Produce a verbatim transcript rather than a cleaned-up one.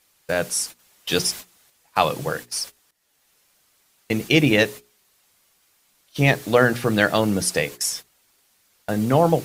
That's just how it works. An idiot can't learn from their own mistakes. A normal